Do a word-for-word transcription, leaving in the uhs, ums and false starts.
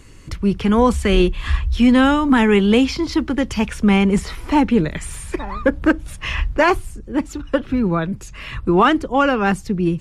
We can all say, you know, my relationship with the tax man is fabulous. that's, that's, that's what we want. We want all of us to be